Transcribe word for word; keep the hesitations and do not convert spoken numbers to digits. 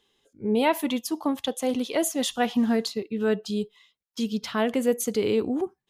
mehr für die Zukunft tatsächlich ist. Wir sprechen heute über die Digitalgesetze der E U.